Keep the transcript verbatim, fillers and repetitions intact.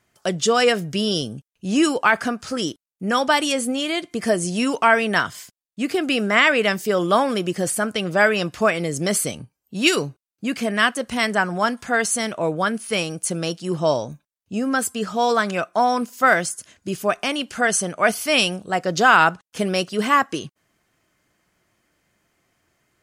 a joy of being. You are complete. Nobody is needed because you are enough. You can be married and feel lonely because something very important is missing. You. You cannot depend on one person or one thing to make you whole. You must be whole on your own first before any person or thing, like a job, can make you happy.